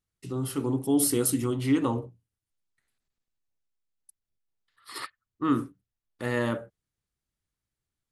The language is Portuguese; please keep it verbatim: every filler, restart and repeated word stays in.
Ainda não chegou no consenso de onde ir, não. Hum, é,